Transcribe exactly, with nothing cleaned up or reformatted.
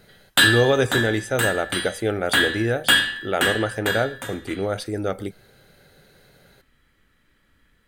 Luego de finalizada la aplicación las medidas, la norma general continúa siendo aplicable.